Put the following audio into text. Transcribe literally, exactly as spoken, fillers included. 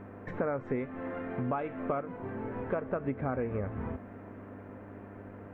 इस तरह से बाइक पर करतब दिखा रही हैं।